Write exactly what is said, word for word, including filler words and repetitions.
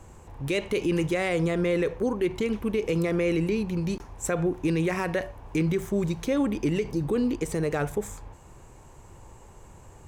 gerte ina jeeya ñamele ɓurɗe tengtude e ñamele leydi ndi sabu ina yahda e ndefuuji kewɗi e leƴƴi gonɗi e Sénégal fof